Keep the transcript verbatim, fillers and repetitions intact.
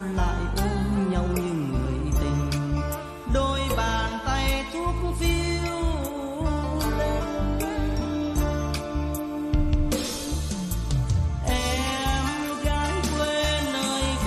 lại ôm nhau như người tình, đôi bàn tay thuốc phiêu lên. Em gái quê nơi